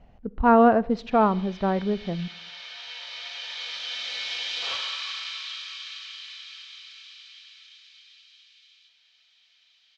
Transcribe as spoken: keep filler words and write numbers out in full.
The power of his charm has died with him.